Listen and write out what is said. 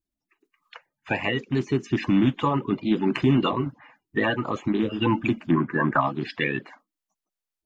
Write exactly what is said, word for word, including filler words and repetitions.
Verhältnisse zwischen Müttern und ihren Kindern werden aus mehreren Blickwinkeln dargestellt.